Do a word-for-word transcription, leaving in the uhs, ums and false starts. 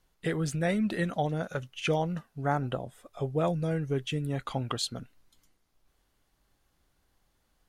It was named in honor of John Randolph, a well-known Virginia congressman.